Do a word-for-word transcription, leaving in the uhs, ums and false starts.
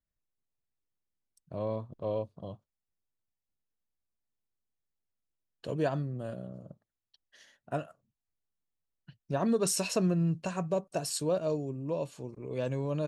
اه اه اه. طب يا عم، آه، انا يا عم بس احسن من التعب بقى بتاع السواقه والوقف وال- يعني وانا